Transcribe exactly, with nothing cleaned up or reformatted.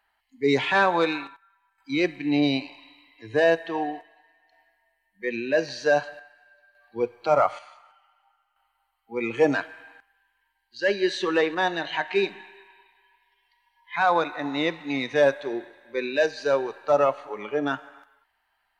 بيحاول يبني ذاته باللذة والترف والغنى، زي سليمان الحكيم حاول أن يبني ذاته باللذة والترف والغنى،